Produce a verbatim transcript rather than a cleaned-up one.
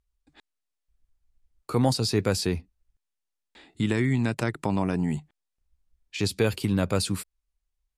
Comment ça s'est passé? Il a eu une attaque pendant la nuit. J'espère qu'il n'a pas souffert.